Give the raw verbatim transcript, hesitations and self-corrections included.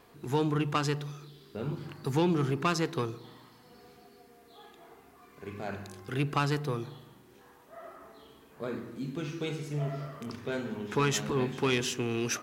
Vamos ripar itu. Vamos? Vamos ripar itu. Ripar? Ripar itu. Olha, e depois põe-se assim uns, uns panos... Pões, pões uns